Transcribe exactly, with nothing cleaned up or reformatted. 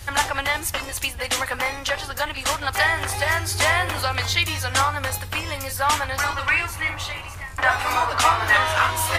I'm like Eminem, spitting the speeds they don't recommend. Judges are gonna be holding up tens, tens, tens. I'm in Shady's anonymous, the feeling is ominous. Will the real Slim Shady stand up from all the commoners? I'm Slim